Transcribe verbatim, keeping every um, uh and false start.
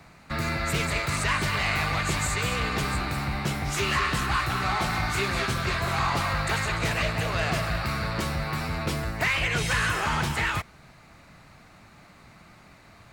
She's exactly what she seems. She likes rock and roll. She will give her all just to get into it. Hanging around hotel.